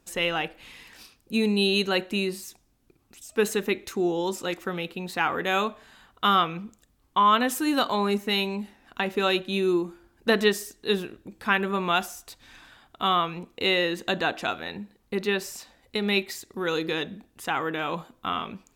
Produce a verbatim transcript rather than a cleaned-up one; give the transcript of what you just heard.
say like you need like these specific tools like for making sourdough. Um, honestly, the only thing I feel like you, that just is kind of a must, um, is a Dutch oven. It just, it makes really good sourdough. Um,